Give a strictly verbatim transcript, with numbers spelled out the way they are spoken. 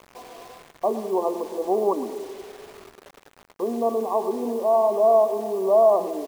أيها المسلمون، إن من عظيم آلاء الله